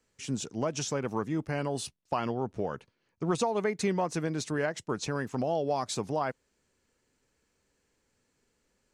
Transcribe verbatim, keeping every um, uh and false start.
legislative review panel's final report. The result of eighteen months of industry experts hearing from all walks of life.